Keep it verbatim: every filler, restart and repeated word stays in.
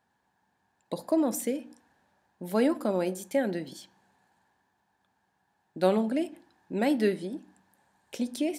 Pour commencer, voyons comment éditer un devis. Dans l'onglet My devis, cliquez